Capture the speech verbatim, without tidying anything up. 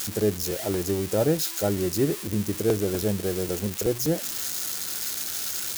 tretze a les divuit hores, cal llegir, vint-i-tres de desembre de dos mil tretze.